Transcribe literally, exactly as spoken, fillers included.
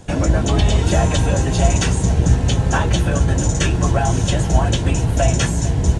When I bridge, I can feel the changes. I can feel the new people around me just want to be famous.